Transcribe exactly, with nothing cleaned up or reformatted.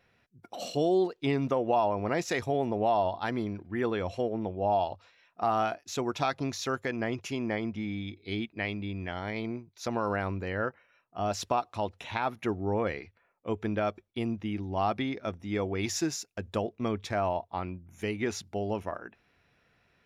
hole in the wall. And when I say hole in the wall, I mean really a hole in the wall. Uh, so we're talking circa nineteen ninety-eight, ninety-nine, somewhere around there. A spot called Cave de Roy opened up in the lobby of the Oasis Adult Motel on Vegas Boulevard.